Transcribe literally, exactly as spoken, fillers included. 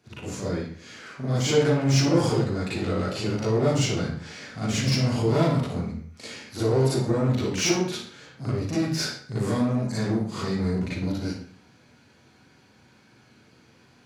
התרופה היא. הוא מאפשר גם למי שהוא לא חלק מהקהילה להכיר את העולם שלהם. האנשים שמאחורי המתכונים. זה לא רוצה כולנו התרגשות אמיתית, הבנו אלו חיים היו כמעט ב...